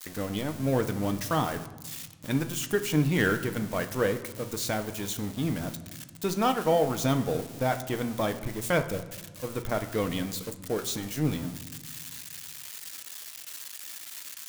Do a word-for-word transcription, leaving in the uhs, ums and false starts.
Patagonia more than one tribe, and the description here given by Drake of the savages whom he met does not at all resemble that given by Pigafetta of the Patagonians of Port Saint Julien.